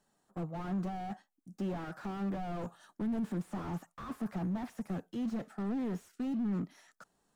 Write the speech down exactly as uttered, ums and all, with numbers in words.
Rwanda, D R Congo, women from South Africa, Mexico, Egypt, Peru, Sweden,